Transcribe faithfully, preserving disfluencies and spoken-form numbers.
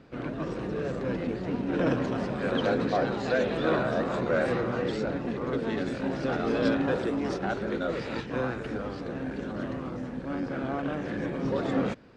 That's hard to say. Could be anything.